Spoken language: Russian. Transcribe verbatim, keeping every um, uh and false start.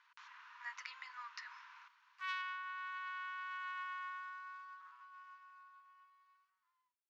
На три минуты.